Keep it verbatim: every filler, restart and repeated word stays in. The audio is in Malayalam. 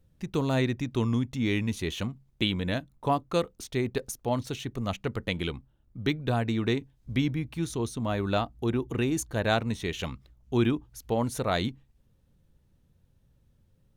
ത്തിത്തൊള്ളായിരത്തി തൊണ്ണൂറ്റിയേഴിന് ശേഷം ടീമിന് ക്വാക്കർ സ്റ്റേറ്റ് സ്പോൺസർഷിപ്പ് നഷ്ടപ്പെട്ടെങ്കിലും ബിഗ് ഡാഡിയുടെ ബിബിക്യു സോസുമായുള്ള ഒരു റേസ് കരാറിന് ശേഷം ഒരു സ്പോൺസറായി